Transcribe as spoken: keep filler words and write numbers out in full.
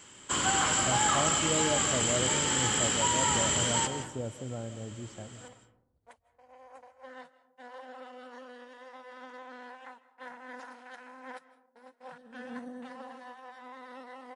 تصمیم بیاید تا وارد این مسابقات با اراده سیاسی و انرژی شوید.